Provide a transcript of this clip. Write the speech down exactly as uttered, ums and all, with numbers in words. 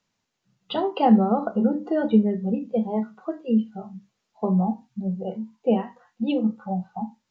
John Camore est l'auteur d'une œuvre littéraire protéiforme: romans, nouvelles, théâtre, livres pour enfants.